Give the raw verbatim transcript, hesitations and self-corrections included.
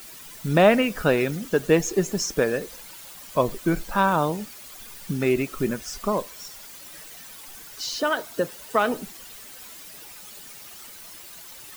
Many claim that this is the spirit of Ur Pal, Mary Queen of Scots. Shut the front